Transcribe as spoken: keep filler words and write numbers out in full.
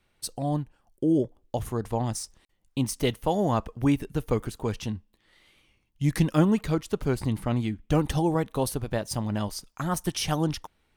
on or offer advice. Instead, follow up with the focus question. You can only coach the person in front of you. Don't tolerate gossip about someone else. Ask the challenge